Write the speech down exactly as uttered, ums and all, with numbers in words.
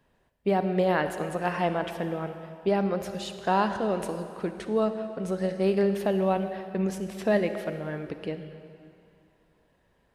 Wir haben mehr als unsere Heimat verloren. Wir haben unsere Sprache, unsere Kultur, unsere Regeln verloren. Wir müssen völlig von neuem beginnen.